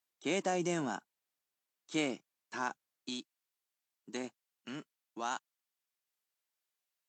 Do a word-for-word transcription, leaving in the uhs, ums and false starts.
携帯電話、けたいでんわ。